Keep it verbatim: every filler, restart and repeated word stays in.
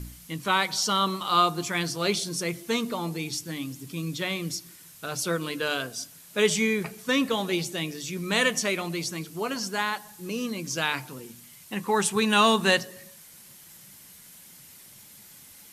In fact, some of the translations say, think on these things. The King James uh, certainly does. But as you think on these things, as you meditate on these things, what does that mean exactly? And of course, we know that